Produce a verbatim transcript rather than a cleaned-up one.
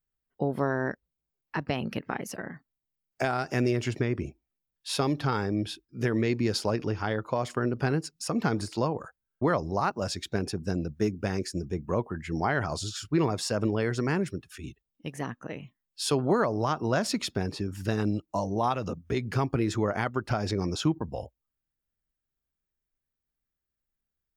over a bank advisor. Uh, and the answer is maybe. Sometimes there may be a slightly higher cost for independents. Sometimes it's lower. We're a lot less expensive than the big banks and the big brokerage and wirehouses because we don't have seven layers of management to feed. Exactly. So we're a lot less expensive than a lot of the big companies who are advertising on the Super Bowl.